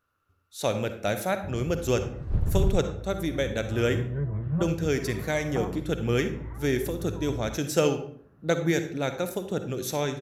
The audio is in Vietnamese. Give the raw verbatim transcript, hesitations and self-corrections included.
Sỏi mật tái phát nối mật ruột, phẫu thuật thoát vị bệnh đặt lưới, đồng thời triển khai nhiều kỹ thuật mới về phẫu thuật tiêu hóa chuyên sâu, đặc biệt là các phẫu thuật nội soi